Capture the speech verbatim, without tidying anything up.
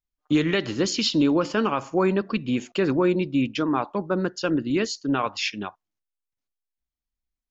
Yella-d d asisnu iwatan ɣef wayen akk i d-yefka d wayen i d-yeǧǧa Meɛtub ama d tamedyazt neɣ d ccna.